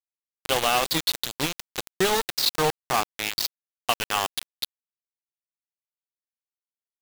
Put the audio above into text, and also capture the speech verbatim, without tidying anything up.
It allows you to delete the fill and scroll properties of an object.